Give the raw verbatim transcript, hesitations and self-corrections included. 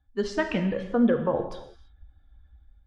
The second thunderbolt.